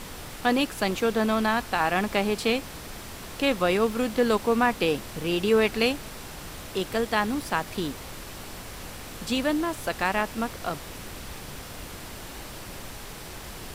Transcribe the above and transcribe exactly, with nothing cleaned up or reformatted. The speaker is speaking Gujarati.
અનેક સંશોધનોના તારણ કહે છે કે વયોવૃદ્ધ લોકો માટે રેડિયો એટલે એકલતાનું સાથી. જીવનમાં સકારાત્મક અભ